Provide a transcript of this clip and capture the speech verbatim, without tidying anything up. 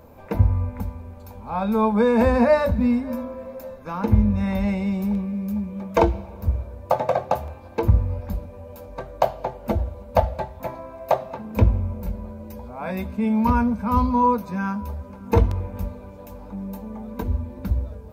Hallowed be thy name. Thy kingdom come, O Jah.